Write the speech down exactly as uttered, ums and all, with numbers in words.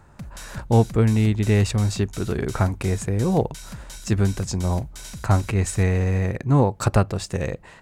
オープンリーリレーションシップという関係性を自分たちの関係性の型として